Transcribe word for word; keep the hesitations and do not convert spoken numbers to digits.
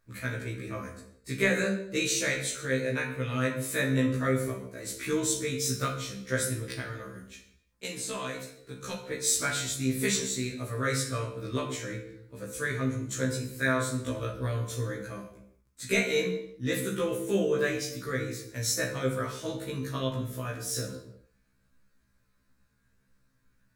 and canopy behind. Together, these shapes create an aquiline, feminine profile that is pure speed seduction dressed in McLaren orange. Inside, the cockpit smashes the efficiency of a race car with the luxury of a three hundred twenty thousand dollars Grand Touring car. To get in, lift the door forward eighty degrees and step over a hulking carbon fibre sill.